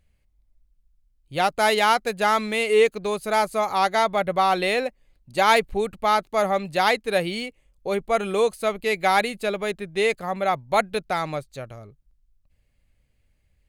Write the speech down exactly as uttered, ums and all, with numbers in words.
यातायात जाममे एक दोसरासँ आगाँ बढ़बालेल जाहि फुटपाथ पर हम जाइत रही ओहि पर लोकसभकेँ गाड़ी चलबैत देखि हमरा बड्ड तामस चढ़ल।